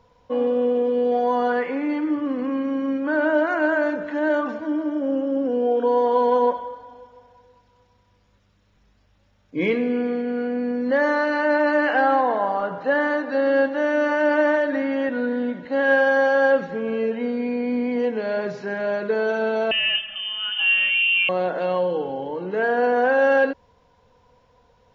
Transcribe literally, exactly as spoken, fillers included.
وَإِمَّا كَفُورًا إِنَّا أَعْتَدْنَا لِلْكَافِرِينَ سَلَامًا وَأَغْلَالًا